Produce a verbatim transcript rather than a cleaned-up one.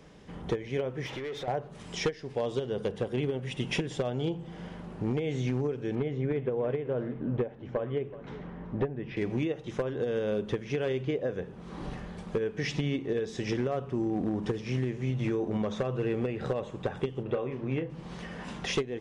تفجيرها بشتي وي ساعات شش و پازده دقيقة تقريبا بشتي چل ثاني نيزي ورد نيزي وي دواري دا ده احتفالية دند چه بوي احتفال تفجيرها يكي اوه بشتي سجلات وتسجيل فيديو ومصادر مي خاص وتحقيق بداوي بويه تشتي